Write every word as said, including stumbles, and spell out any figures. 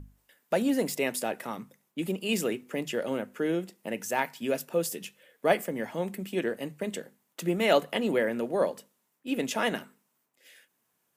By using Stamps dot com, you can easily print your own approved and exact U S postage right from your home computer and printer, to be mailed anywhere in the world, even China.